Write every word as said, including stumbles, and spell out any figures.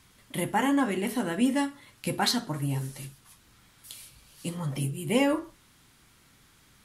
repara na beleza da vida que pasa por diante. En Montevideo